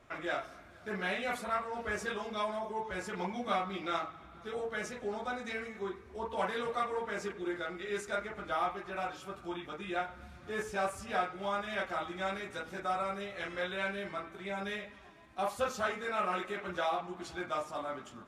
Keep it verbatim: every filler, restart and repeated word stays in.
गया तो मैं ही अफसरां को पैसे लूँगा, उन्होंने को पैसे मंगूंगा महीना, तो वो पैसे कोलों तो नहीं देंगे कोई, वो तुहाडे लोकां कोलों पैसे पूरे करेंगे। इस करके पंजाब में जिहड़ा रिश्वतखोरी वधी आ, ये सियासी आगुआं ने, अकालियां ने, जथेदारां ने, एम एल ए ने, मंत्रियां ने अफसरशाही दे नाल रल के पंजाब नूं पिछले दस सालां विच